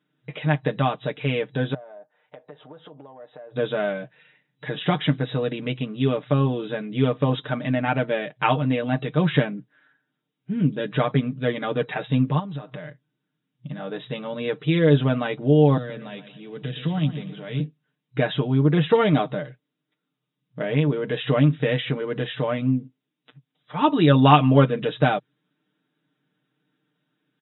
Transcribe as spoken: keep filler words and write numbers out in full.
connect the dots. Like, hey, if there's a, if this whistleblower says there's a construction facility making U F Os and U F Os come in and out of it out in the Atlantic Ocean, hmm, they're dropping, they're, you know, they're testing bombs out there. You know, this thing only appears when, like, war and, like, you were destroying things, right? Guess what we were destroying out there, right? We were destroying fish, and we were destroying probably a lot more than just that.